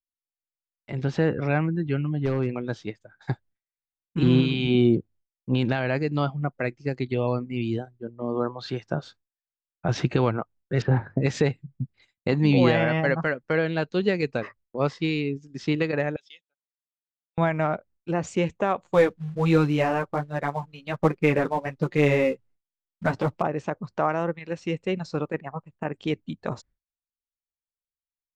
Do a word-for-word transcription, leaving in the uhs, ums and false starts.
Entonces, realmente yo no me llevo bien con la siesta. Mm, Y, y la verdad que no es una práctica que yo hago en mi vida. Yo no duermo siestas. Así que bueno, esa, ese es mi vida, ¿verdad? Pero, bueno, pero, pero en la tuya, ¿qué tal? ¿Vos sí, sí le querés a la siesta? bueno, la siesta fue muy odiada cuando éramos niños porque era el momento que nuestros padres se acostaban a dormir la siesta y nosotros teníamos que estar quietitos.